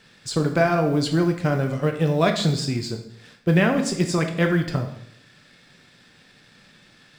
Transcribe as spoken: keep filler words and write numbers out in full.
sort of battle was really kind of an election season. But now it's it's like every time.